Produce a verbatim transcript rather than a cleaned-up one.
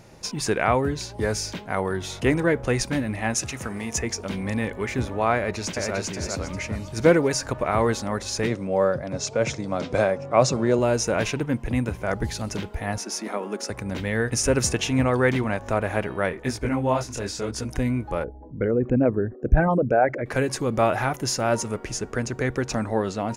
You said hours? Yes, hours. Getting the right placement and hand stitching for me takes a minute, which is why I just decided to use a sewing machine. It's better to waste a couple hours in order to save more, and especially my back. I also realized that I should have been pinning the fabrics onto the pants to see how it looks like in the mirror, instead of stitching it already when I thought I had it right. It's been a while since I sewed something, but better late than never. The pattern on the back, I cut it to about half the size of a piece of printer paper turned horizontal